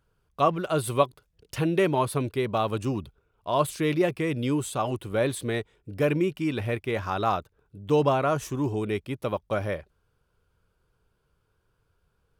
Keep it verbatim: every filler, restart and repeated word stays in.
قبل از وقت ٹھنڈے موسم کے باوجود آسٹریلیا کے نیو ساؤتھ ویلس میں گرمی کی لہر کے حالات دوبارہ شروع ہونے کی توقع ہے۔